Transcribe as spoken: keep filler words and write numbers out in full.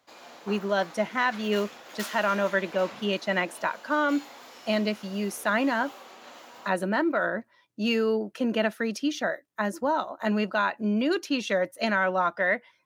We'd love to have you. Just head on over to go p h n x dot com. And if you sign up as a member, you can get a free t-shirt as well. And we've got new t-shirts in our locker